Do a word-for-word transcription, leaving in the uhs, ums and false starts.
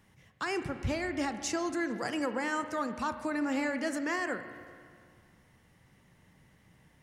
I am prepared to have children running around, throwing popcorn in my hair. It doesn't matter.